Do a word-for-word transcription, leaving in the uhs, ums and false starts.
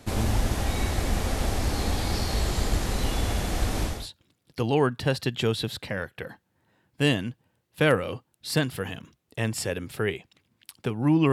The Lord tested Joseph's character. Then Pharaoh sent for him and set him free. The ruler